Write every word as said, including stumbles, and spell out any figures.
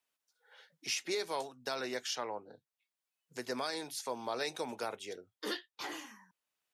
I śpiewał dalej jak szalony, wydymając swą maleńką gardziel.